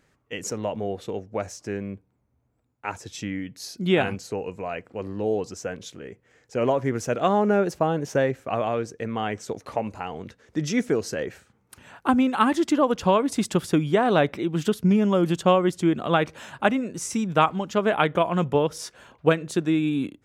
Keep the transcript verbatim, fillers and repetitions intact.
it's a lot more sort of Western attitudes yeah. and sort of like, well, laws essentially. So a lot of people said, oh, no, it's fine, it's safe. I, I was in my sort of compound. Did you feel safe? I mean, I just did all the touristy stuff. So, yeah, like, it was just me and loads of tourists doing, like, I didn't see that much of it. I got on a bus, went to the